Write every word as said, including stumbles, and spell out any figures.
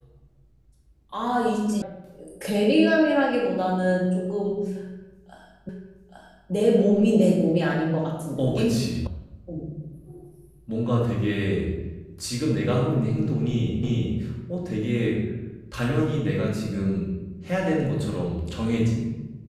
아 있지. 괴리감이라기보다는 쪼끔 내 몸이 내 몸이 아닌 것 같은 어 느낌? 그치. 어. 뭔가 되게 지금 내가 하고 있는 행동이 이 어 되게 당연히 내가 지금 해야 되는 것처럼 정해진